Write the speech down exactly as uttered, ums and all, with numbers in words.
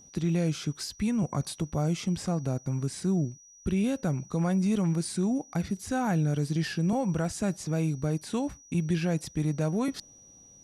стреляющих в спину отступающим солдатам ВСУ. При этом командирам ВСУ официально разрешено бросать своих бойцов и бежать с передовой в